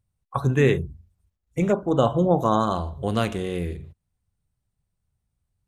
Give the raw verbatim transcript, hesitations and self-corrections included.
아, 근데 생각보다 홍어가 워낙에